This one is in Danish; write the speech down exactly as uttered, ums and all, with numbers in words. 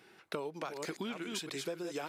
der åbenbart kan udløse det. Hvad ved jeg?